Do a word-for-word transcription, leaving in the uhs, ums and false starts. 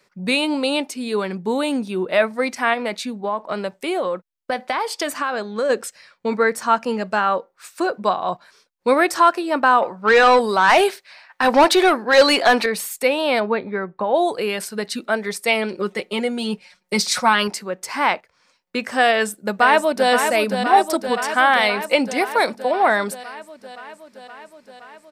being mean to you and booing you every time that you walk on the field. But that's just how it looks when we're talking about football. When we're talking about real life, I want you to really understand what your goal is so that you understand what the enemy is trying to attack. Because the Bible does say multiple times in different forms